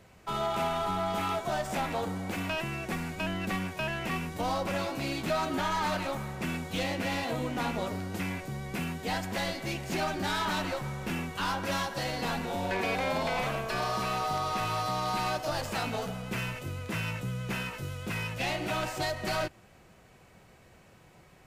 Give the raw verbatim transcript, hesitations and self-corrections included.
Todo es amor. Pobre o millonario tiene un amor, y hasta el diccionario habla del amor. Todo es amor. Que no se te olvide.